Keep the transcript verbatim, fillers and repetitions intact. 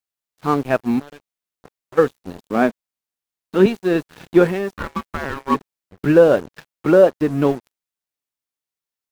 tongue have much perverseness, right? So he says, your hands have blood. Blood denotes